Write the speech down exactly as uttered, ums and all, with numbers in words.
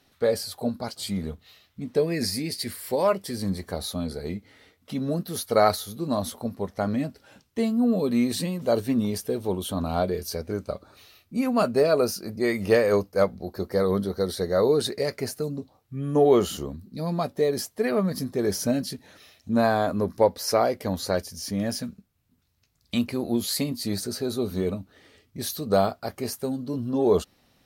espécies compartilham. Então existem fortes indicações aí que muitos traços do nosso comportamento têm uma origem darwinista, evolucionária, etc e tal. E uma delas, que é o que eu quero, onde eu quero chegar hoje, é a questão do nojo. É uma matéria extremamente interessante na, no PopSci, que é um site de ciência, em que os cientistas resolveram estudar a questão do nojo.